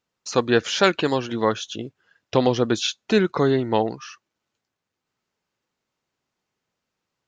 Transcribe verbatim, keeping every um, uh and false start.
sobie wszelkie możliwości, to może być tylko jej mąż.